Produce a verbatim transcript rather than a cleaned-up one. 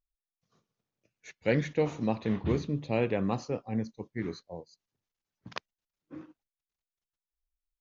Sprengstoff macht den größten Teil der Masse eines Torpedos aus.